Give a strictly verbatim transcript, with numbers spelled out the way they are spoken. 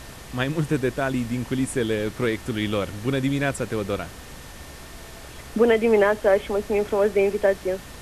mai multe detalii din culisele proiectului lor. Bună dimineața, Teodora! Bună dimineața și mulțumim frumos de invitație!